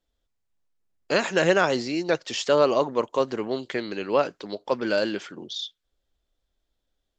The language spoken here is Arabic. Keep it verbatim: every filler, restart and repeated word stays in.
احنا هنا عايزينك تشتغل اكبر قدر ممكن من الوقت مقابل اقل فلوس.